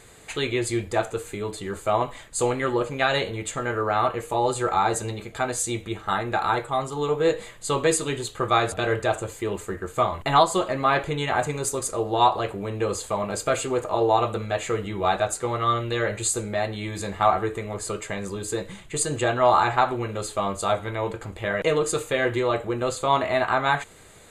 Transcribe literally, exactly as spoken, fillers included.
Actually gives you depth of field to your phone, so when you're looking at it and you turn it around, it follows your eyes, and then you can kind of see behind the icons a little bit. So it basically just provides better depth of field for your phone. And also, in my opinion, I think this looks a lot like Windows Phone, especially with a lot of the Metro U I that's going on in there, and just the menus and how everything looks so translucent. Just in general, I have a Windows Phone, so I've been able to compare it. It looks a fair deal like Windows Phone, and I'm actually